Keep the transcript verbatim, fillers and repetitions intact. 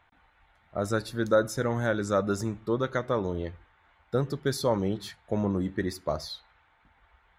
As atividades serão realizadas em toda a Catalunha, tanto pessoalmente como no hiperespaço.